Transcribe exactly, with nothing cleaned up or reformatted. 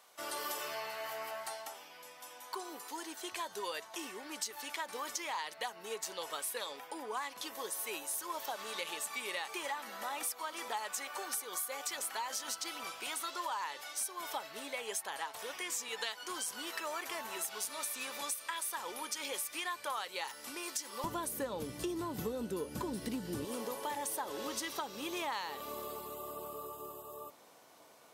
Com o purificador e umidificador de ar da Medinovação, o ar que você e sua família respira terá mais qualidade com seus sete estágios de limpeza do ar. Sua família estará protegida dos micro-organismos nocivos à saúde respiratória. Medinovação, inovando, contribuindo para a saúde familiar.